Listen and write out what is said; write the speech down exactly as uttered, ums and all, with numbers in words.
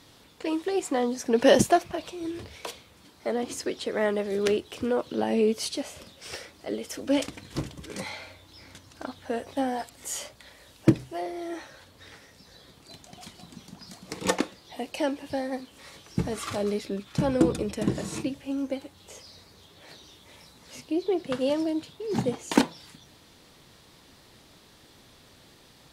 Clean fleece. Now I'm just going to put a stuff pack in, and I switch it around every week, not loads, just a little bit. I'll put that back there. Her camper van has her little tunnel into her sleeping bit. Excuse me, Piggy, I'm going to use this.